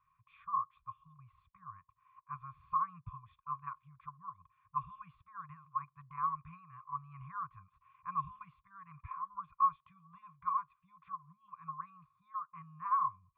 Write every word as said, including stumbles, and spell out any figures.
church, the Holy Spirit, as a signpost of that future world. The Holy Spirit is like the down payment on the inheritance, and the Holy Spirit empowers us to live God's future rule and reign here and now.